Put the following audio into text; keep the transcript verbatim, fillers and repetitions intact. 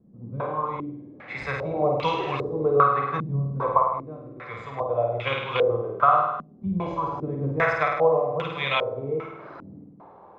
guvernului și să fim în topul sumelor de câte ori se repartizează câte o sumă de la nivel guvernamental. Timișul să se regăsească acolo în vârful ierarhiei.